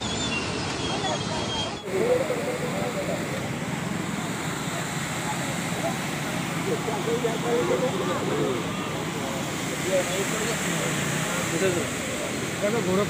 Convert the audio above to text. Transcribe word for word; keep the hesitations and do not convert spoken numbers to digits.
घोड़ा